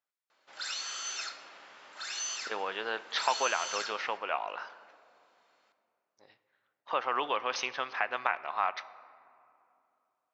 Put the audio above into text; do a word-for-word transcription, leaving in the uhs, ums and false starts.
对，我觉得超过两周就受不了了。或者说，如果说行程排得满的话，